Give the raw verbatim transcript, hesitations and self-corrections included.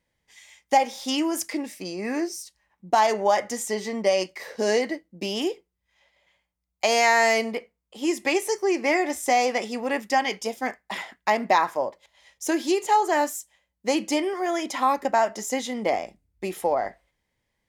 that he was confused by what Decision Day could be. And he's basically there to say that he would have done it different. I'm baffled. So he tells us they didn't really talk about Decision Day before.